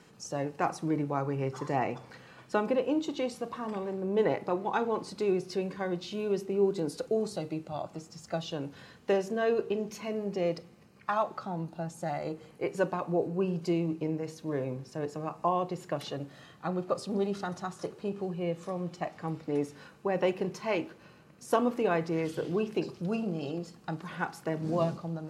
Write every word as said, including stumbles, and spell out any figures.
So that's really why we're here today. So I'm going to introduce the panel in a minute, but what I want to do is to encourage you as the audience to also be part of this discussion. There's no intended outcome per se, it's about what we do in this room. So it's about our discussion. And we've got some really fantastic people here from tech companies where they can take some of the ideas that we think we need and perhaps then work on them